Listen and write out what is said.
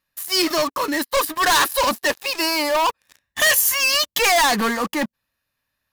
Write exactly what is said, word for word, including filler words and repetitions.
sido con estos brazos de fideo, así que hago lo que